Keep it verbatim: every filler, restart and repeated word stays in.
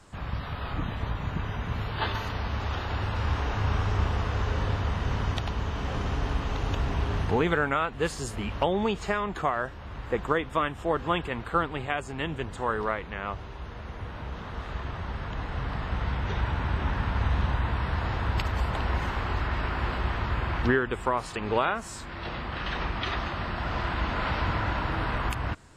Believe it or not, this is the only town car that Grapevine Ford Lincoln currently has in inventory right now. Rear defrosting glass.